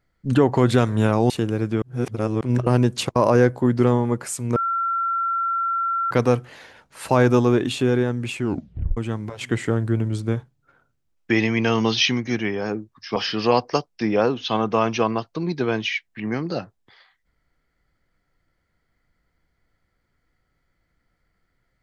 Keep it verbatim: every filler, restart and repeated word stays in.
Yok hocam ya o şeyleri diyor. Herhalde bunlar hani çağa ayak uyduramama kısımları kadar faydalı ve işe yarayan bir şey yok. Hocam başka şu an günümüzde. Benim inanılmaz işimi görüyor ya. Şu aşırı rahatlattı ya. Sana daha önce anlattım mıydı ben hiç bilmiyorum da.